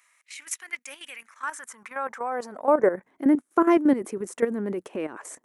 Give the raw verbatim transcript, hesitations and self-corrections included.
She would spend a day getting closets and bureau drawers in order, and in five minutes he would stir them into chaos.